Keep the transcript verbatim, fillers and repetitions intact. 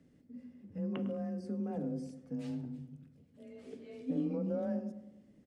El mundo en su mano está. El mundo en